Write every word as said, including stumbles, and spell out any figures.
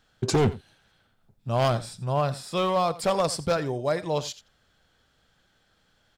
too. Nice, nice. So uh, tell us about your weight loss.